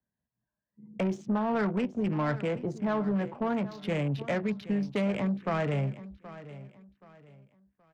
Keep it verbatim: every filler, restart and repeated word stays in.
A smaller weekly market is held in the Corn Exchange every Tuesday and Friday.